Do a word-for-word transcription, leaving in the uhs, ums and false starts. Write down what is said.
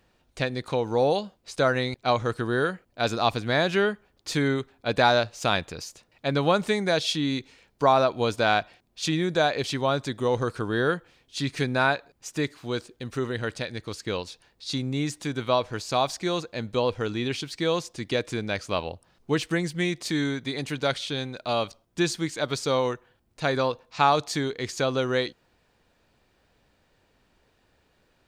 technical role, starting out her career as an office manager to a data scientist. And the one thing that she brought up was that she knew that if she wanted to grow her career, she could not stick with improving her technical skills. She needs to develop her soft skills and build her leadership skills to get to the next level. Which brings me to the introduction of this week's episode titled How to Accelerate.